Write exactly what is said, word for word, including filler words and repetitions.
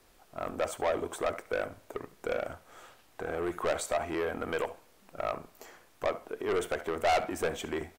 Um, that's why it looks like the, the, the, the requests are here in the middle. Um, but irrespective of that, essentially